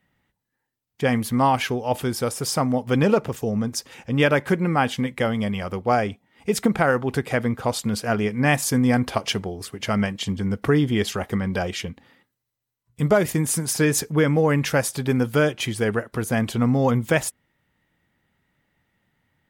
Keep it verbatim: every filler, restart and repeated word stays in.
James Marshall offers us a somewhat vanilla performance, and yet I couldn't imagine it going any other way. It's comparable to Kevin Costner's Elliot Ness in The Untouchables, which I mentioned in the previous recommendation. In both instances, we're more interested in the virtues they represent and are more invested.